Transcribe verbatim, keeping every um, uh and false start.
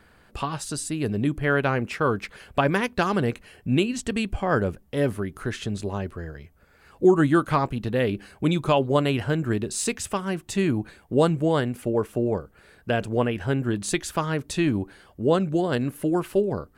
Apostasy and the New Paradigm Church by Mac Dominic needs to be part of every Christian's library. Order your copy today when you call one eight hundred, six five two, one one four four. That's one eight hundred, six five two, one one four four.